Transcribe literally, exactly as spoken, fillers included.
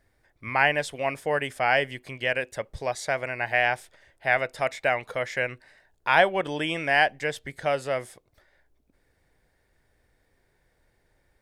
minus one forty-five, you can get it to plus seven and a half, have a touchdown cushion. I would lean that just because of